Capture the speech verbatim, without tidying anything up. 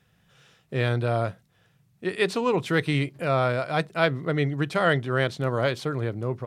And uh, it, it's a little tricky. Uh, I, I, I mean, retiring Durant's number, I certainly have no problem